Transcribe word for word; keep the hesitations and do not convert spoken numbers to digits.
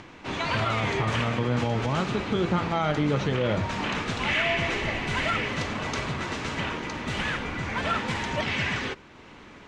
さんラウンド目もまず空間がリードしている。